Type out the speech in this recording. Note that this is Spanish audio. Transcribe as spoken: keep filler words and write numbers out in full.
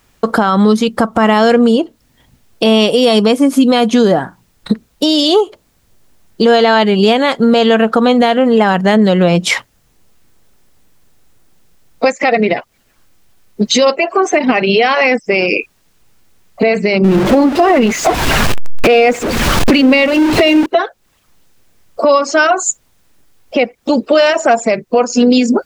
Tocado música para dormir eh, y hay veces sí me ayuda. Y lo de la valeriana me lo recomendaron y la verdad no lo he hecho. Pues, Karen, mira, yo te aconsejaría desde, desde mi punto de vista, es primero intenta cosas que tú puedas hacer por sí misma,